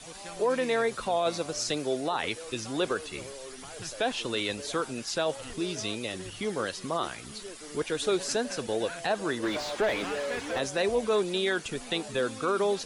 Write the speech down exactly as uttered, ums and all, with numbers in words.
Ordinary cause of a single life is liberty, especially in certain self-pleasing and humorous minds, which are so sensible of every restraint as they will go near to think their girdles